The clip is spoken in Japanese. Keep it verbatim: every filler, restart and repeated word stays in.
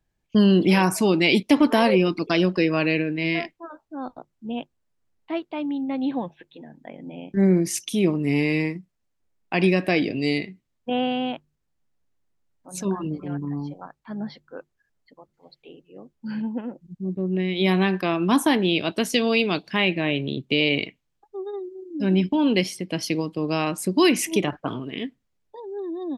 うん、いや、そうね。行ったことあるよとかよく言われるね。そうそうそう。ね。大体みんな日本好きなんだよね。うん、好きよね。ありがたいよね。で、そんなそう感じでなんだ。私は楽しく仕事をしているよ。うんなるほどね。いや、なんか、まさに私も今海外にいて、うんうん日本でしてた仕事がすごい好うんきだったのね。